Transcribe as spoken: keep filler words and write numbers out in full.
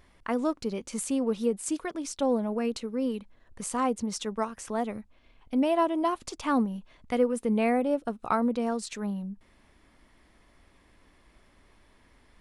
I looked at it to see what he had secretly stolen away to read, besides Mister Brock's letter, and made out enough to tell me that it was the narrative of Armadale's dream.